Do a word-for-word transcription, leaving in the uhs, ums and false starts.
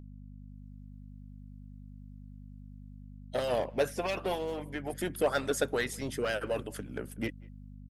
اه بس برضه بيبقوا فيه بتوع هندسه كويسين شويه برضه في ال... في